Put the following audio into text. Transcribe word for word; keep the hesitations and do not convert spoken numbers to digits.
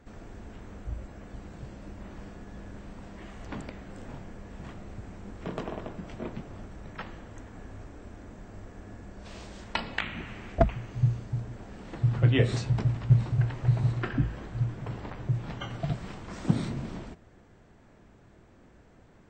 But yet,